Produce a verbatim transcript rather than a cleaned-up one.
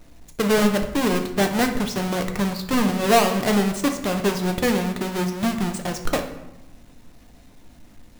The boy had feared that Nackerson might come storming along and insist on his returning to his duties as cook.